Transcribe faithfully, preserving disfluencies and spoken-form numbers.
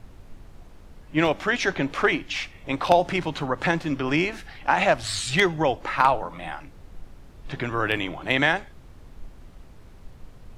You know, a preacher can preach and call people to repent and believe. I have zero power, man, to convert anyone. Amen?